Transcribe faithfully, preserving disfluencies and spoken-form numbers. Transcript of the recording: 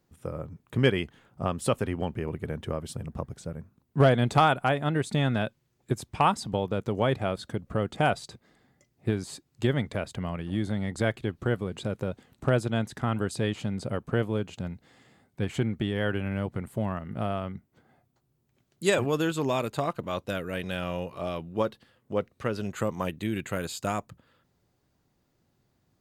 the committee, um, stuff that he won't be able to get into, obviously, in a public setting. Right. And Todd, I understand that it's possible that the White House could protest his giving testimony using executive privilege, that the president's conversations are privileged and they shouldn't be aired in an open forum. Um, yeah, well, there's a lot of talk about that right now, uh, what what President Trump might do to try to stop